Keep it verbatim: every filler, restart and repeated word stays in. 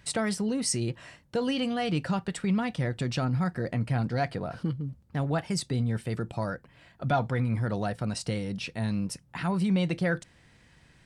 stars Lucy, the leading lady caught between my character, John Harker, and Count Dracula. Now, what has been your favorite part about bringing her to life on the stage, and how have you made the character?